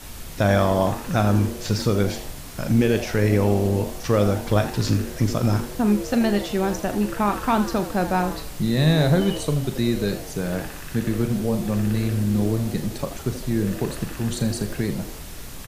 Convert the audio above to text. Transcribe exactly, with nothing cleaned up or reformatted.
They are um, for sort of uh, military or for other collectors and things like that. Some some military ones that we can't can't talk about. Yeah, how would somebody that uh, maybe wouldn't want their name known get in touch with you, and what's the process of creating it?